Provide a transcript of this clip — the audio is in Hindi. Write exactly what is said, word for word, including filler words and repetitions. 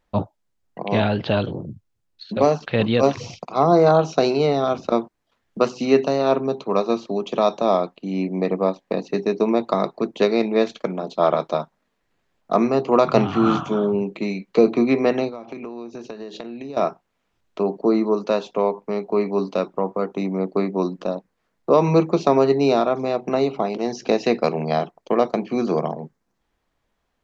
ओ, क्या और हाल चाल। सब बस खैरियत। बस हाँ यार, सही है यार सब। बस ये था यार, मैं थोड़ा सा सोच रहा था कि मेरे पास पैसे थे तो मैं कहाँ कुछ जगह इन्वेस्ट करना चाह रहा था। अब मैं थोड़ा कंफ्यूज हाँ। हूँ कि क- क्योंकि मैंने काफी लोगों से सजेशन लिया। तो कोई बोलता है स्टॉक में, कोई बोलता है प्रॉपर्टी में, कोई बोलता है। तो अब मेरे को समझ नहीं आ रहा मैं अपना ये फाइनेंस कैसे करूँ यार, थोड़ा कंफ्यूज हो रहा हूँ।